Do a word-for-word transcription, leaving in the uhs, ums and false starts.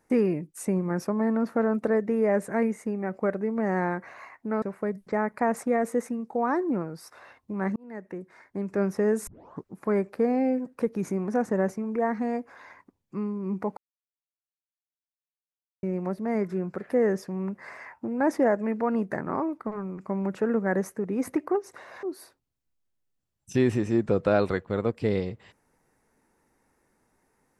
Sí, sí, más o menos fueron tres días. Ay, sí, me acuerdo y me da, no, eso fue ya casi hace cinco años, imagínate. Entonces fue que, que quisimos hacer así un viaje mm, un poco, decidimos Medellín porque es un- una ciudad muy bonita, ¿no? Con, con muchos lugares turísticos. Sí, sí, sí, total. Recuerdo que